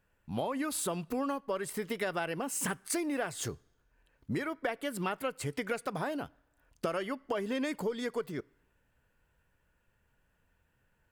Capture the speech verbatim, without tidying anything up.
म यो सम्पूर्ण परिस्थितिका बारेमा साँच्चै निराश छु। मेरो प्याकेज मात्र क्षतिग्रस्त भएन, तर यो पहिले नै खोलिएको थियो।